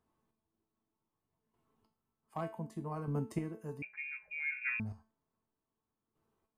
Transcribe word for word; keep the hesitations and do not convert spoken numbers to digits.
Vai continuar a manter a disciplina.